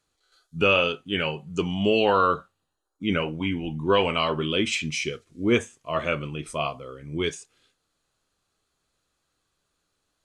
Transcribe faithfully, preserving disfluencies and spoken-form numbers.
the, you know, the more, you know, we will grow in our relationship with our Heavenly Father and with